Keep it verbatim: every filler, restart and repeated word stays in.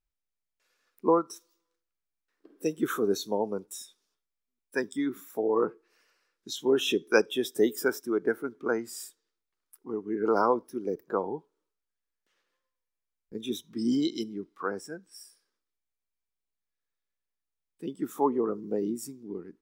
Lord, thank you for this moment. Thank you for this worship that just takes us to a different place where we're allowed to let go and just be in your presence. Thank you for your amazing word.